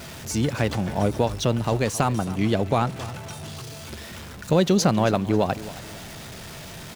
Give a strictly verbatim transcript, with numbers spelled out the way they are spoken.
指係同外國進口嘅三文魚有關。各位早晨，我係林耀華。